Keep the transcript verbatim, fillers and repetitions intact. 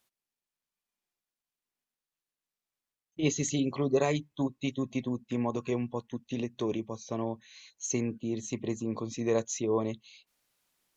Sì, sì, sì, includerai tutti, tutti, tutti, in modo che un po' tutti i lettori possano sentirsi presi in considerazione.